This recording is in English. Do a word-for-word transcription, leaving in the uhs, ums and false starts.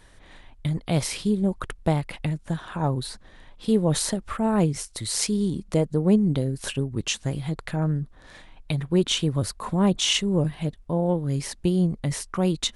And as he looked back at the house, he was surprised to see that the window through which they had come, and which he was quite sure had always been a straight